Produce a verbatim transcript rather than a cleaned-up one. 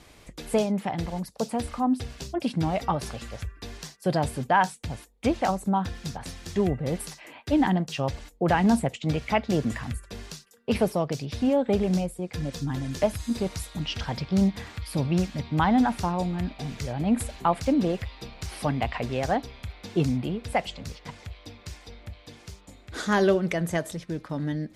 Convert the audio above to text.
zäh in den Veränderungsprozess kommst und dich neu ausrichtest, sodass du das, was dich ausmacht und was du willst, in einem Job oder einer Selbstständigkeit leben kannst. Ich versorge dich hier regelmäßig mit meinen besten Tipps und Strategien sowie mit meinen Erfahrungen und Learnings auf dem Weg von der Karriere in die Selbstständigkeit. Hallo und ganz herzlich willkommen